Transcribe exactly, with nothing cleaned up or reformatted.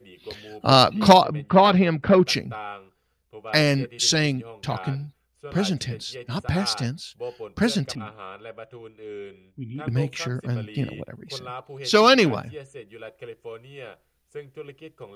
uh, caught, caught him coaching and saying, talking present tense, not past tense, present tense. We need to make sure, and you know, whatever he said. So anyway,